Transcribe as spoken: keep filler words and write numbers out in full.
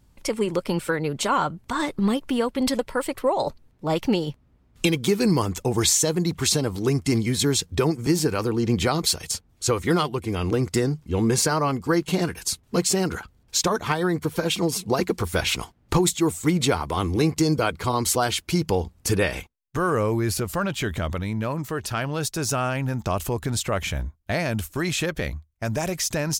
Actively looking for a new job, but might be open to the perfect role, like me. In a given month, over seventy percent of LinkedIn users don't visit other leading job sites. So if you're not looking on LinkedIn, you'll miss out on great candidates, like Sandra. Start hiring professionals like a professional. Post your free job on linkedin dot com slash people today. Burrow is a furniture company known for timeless design and thoughtful construction, and free shipping. And that extends